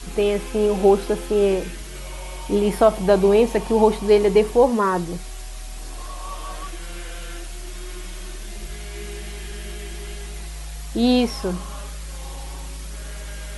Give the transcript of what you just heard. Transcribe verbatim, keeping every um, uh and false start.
tem assim o rosto assim, ele sofre da doença que o rosto dele é deformado. Isso.